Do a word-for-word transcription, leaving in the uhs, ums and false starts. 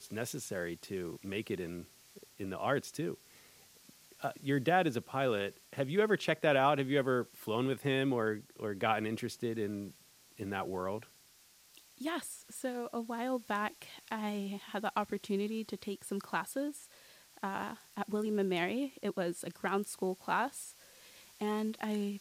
necessary to make it in in the arts too. Uh, your dad is a pilot. Have you ever checked that out? Have you ever flown with him or or gotten interested in in that world? Yes. So a while back, I had the opportunity to take some classes uh, at William and Mary. It was a ground school class, and I